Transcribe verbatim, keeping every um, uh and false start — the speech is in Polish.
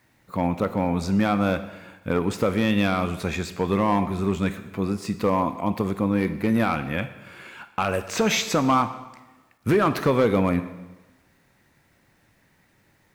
taką, taką zmianę ustawienia, rzuca się spod rąk z różnych pozycji, to on to wykonuje genialnie. Ale coś, co ma wyjątkowego moim